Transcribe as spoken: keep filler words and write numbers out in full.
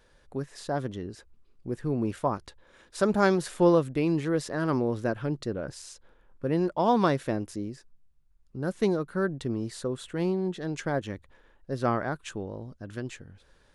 with savages, with whom we fought, sometimes full of dangerous animals that hunted us. But in all my fancies, nothing occurred to me so strange and tragic as our actual adventures.